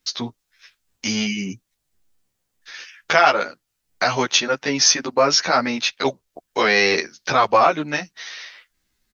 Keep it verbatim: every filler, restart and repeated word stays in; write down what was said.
E, cara, a rotina tem sido basicamente eu é, trabalho, né?